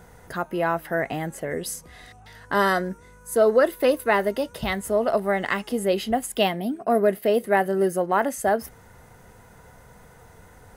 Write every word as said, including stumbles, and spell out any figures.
copy off her answers. Um, so would Faith rather get canceled over an accusation of scamming, or would Faith rather lose a lot of subs